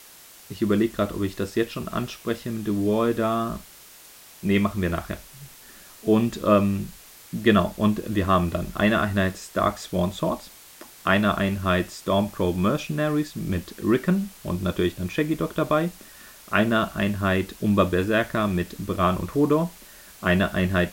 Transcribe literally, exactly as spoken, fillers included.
Ich überlege gerade, ob ich das jetzt schon anspreche mit The Wall da. Ne, machen wir nachher. Und ähm, genau, und wir haben dann eine Einheit Dark Sworn Swords, eine Einheit Stormcrow Mercenaries mit Rickon und natürlich dann Shaggy Dog dabei, eine Einheit Umber Berserker mit Bran und Hodor, eine Einheit